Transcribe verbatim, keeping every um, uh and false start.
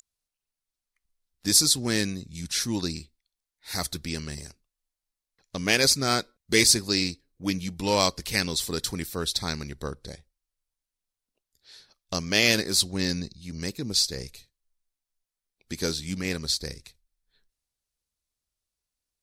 This is when you truly have to be a man. A man is not basically when you blow out the candles for the twenty-first time on your birthday. A man is when you make a mistake because you made a mistake.